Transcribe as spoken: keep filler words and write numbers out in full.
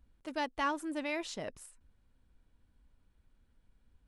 They've got thousands of airships.